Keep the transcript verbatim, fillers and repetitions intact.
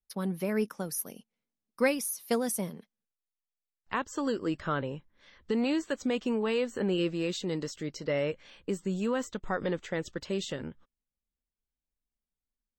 one very closely. Grace, fill us in. Absolutely, Connie. The news that's making waves in the aviation industry today is the U S Department of Transportation,